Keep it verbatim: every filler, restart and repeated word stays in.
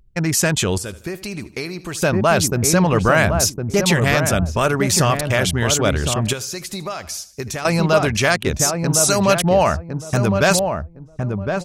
and essentials at fifty to eighty percent less than similar brands. Get your hands on buttery soft cashmere sweaters from just sixty bucks, Italian leather jackets, and so much more. And the best, and the best